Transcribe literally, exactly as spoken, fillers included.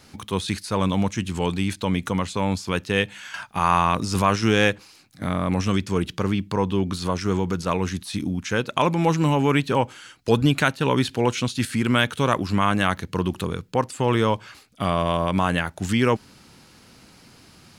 kto si chce len omočiť vody v tom e-commerceovom svete a zvažuje možno vytvoriť prvý produkt, zvažuje vôbec založiť si účet, alebo môžeme hovoriť o podnikateľovi spoločnosti, firme, ktorá už má nejaké produktové portfólio, má nejakú výrobu.